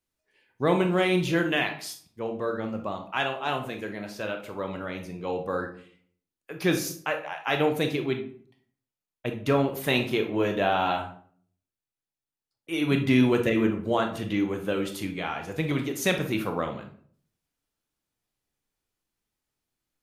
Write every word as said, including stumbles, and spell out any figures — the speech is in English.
Roman Reigns, you're next. Goldberg on the bump. I don't I don't think they're going to set up to Roman Reigns and Goldberg because I, I don't think it would I don't think it would uh, it would do what they would want to do with those two guys. I think it would get sympathy for Roman.